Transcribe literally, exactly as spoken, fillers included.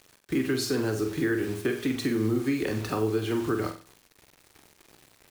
Peterson has appeared in fifty-two movie and television productions.